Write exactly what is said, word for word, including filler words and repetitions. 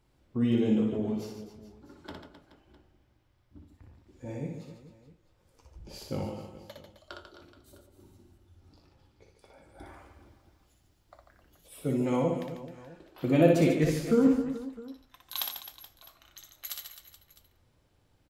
reel in the pose. Okay, so so now we're gonna take this screw